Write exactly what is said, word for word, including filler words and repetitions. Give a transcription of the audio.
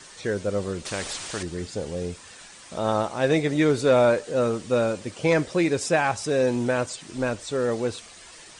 shared that over text pretty recently. Uh, I think of you as uh, uh, the the complete assassin, Mats, Matsura Wisp,